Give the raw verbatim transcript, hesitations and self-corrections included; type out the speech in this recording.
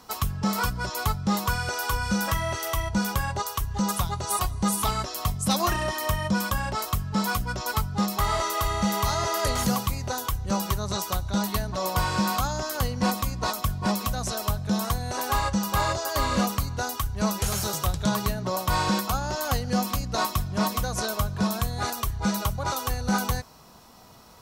Sabor. Ay, mi hojita, mi hojita se está cayendo. Ay, mi hojita, mi hojita se va a caer. Ay, mi hojita, mi hojita se está cayendo. Ay, mi hojita, mi hojita se va a caer. En la puerta de la